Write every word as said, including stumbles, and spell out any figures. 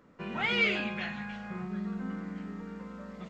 Way back.